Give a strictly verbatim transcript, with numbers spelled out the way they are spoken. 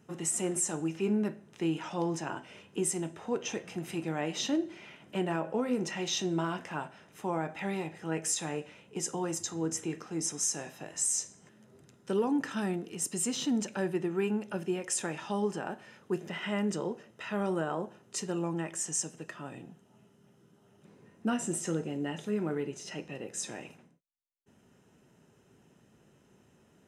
The sensor within the, the holder is in a portrait configuration, and our orientation marker for our periapical X-ray is always towards the occlusal surface. The long cone is positioned over the ring of the X-ray holder with the handle parallel to the long axis of the cone. Nice and still again, Natalie, and we're ready to take that X-ray.